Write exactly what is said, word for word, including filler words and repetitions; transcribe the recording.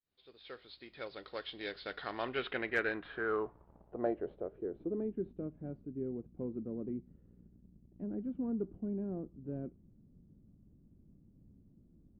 To the surface details on collection D X dot com. I'm just going to get into the major stuff here. So the major stuff has to deal with posability, and I just wanted to point out that